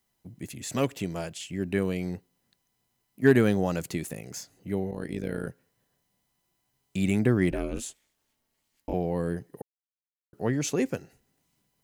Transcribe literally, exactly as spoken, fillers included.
if you smoke too much, you're doing you're doing one of two things. You're either eating Doritos or or you're sleeping.